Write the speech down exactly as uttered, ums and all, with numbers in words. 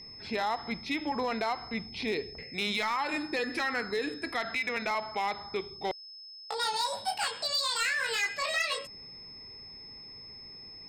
யா பிச்சி போடுவேன்டா பிச்சு. நீ யாருன்னு தெரிஞ்சா நான் வெல்த் கட்டிடுவேன்டா பாத்துக்கோ.